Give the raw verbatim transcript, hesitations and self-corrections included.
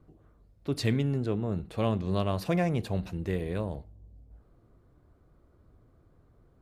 또 재밌는 점은 저랑 누나랑 성향이 정반대예요.